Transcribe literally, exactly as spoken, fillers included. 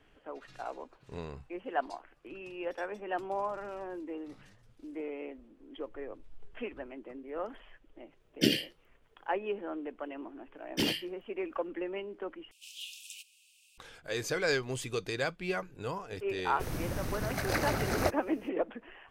a Gustavo, mm. que es el amor. Y a través del amor, de, de, yo creo firmemente en Dios, este, ahí es donde ponemos nuestro énfasis, es decir, el complemento que... Eh, se habla de musicoterapia, ¿no? Este... Sí, ah, eso, bueno, eso está seguramente